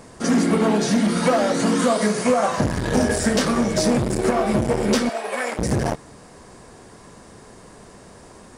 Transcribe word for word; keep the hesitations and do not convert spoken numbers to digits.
But on G five, I'm talking fly. Boots and blue jeans, party fucking